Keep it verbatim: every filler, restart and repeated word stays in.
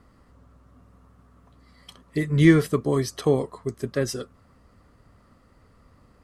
It knew of the boy's talk with the desert.